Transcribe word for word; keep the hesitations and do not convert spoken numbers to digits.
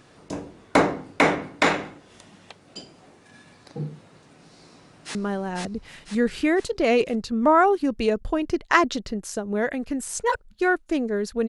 My lad, you're here today, and tomorrow you'll be appointed adjutant somewhere and can snap your fingers when